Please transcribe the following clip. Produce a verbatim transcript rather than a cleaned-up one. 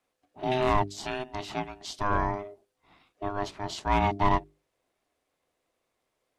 He had seen the shooting star. He was persuaded that it